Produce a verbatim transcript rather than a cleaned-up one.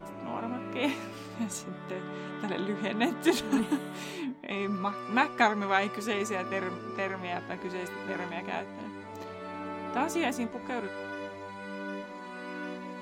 Normakkeen. Ja sitten tälle lyhennettynä. Ei mäkkarmi vai kyseisiä ter- termiä tai kyseistä termiä käyttänyt. Tasiaisiin pukeudut